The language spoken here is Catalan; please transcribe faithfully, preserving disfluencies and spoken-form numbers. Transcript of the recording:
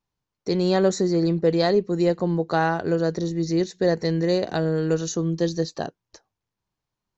Tenia el segell imperial i podia convocar els altres visirs per atendre els assumptes d'estat.